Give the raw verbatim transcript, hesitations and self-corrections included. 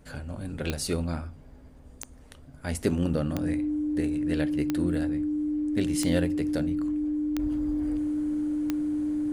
¿no? En relación a, a este mundo, ¿no? de, de, de la arquitectura, de, del diseño arquitectónico.